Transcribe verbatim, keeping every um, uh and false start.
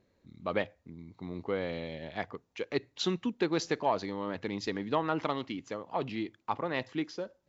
vabbè, comunque, ecco, cioè, sono tutte queste cose che devo mettere insieme. Vi do un'altra notizia. Oggi apro Netflix